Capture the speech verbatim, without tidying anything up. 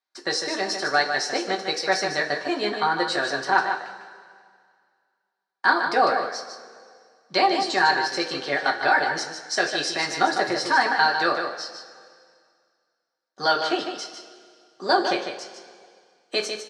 the students to write a statement expressing their opinion on the chosen topic. Outdoors. Danny's job is taking care of gardens, so he spends most of his time outdoors. Locate. Locate. It's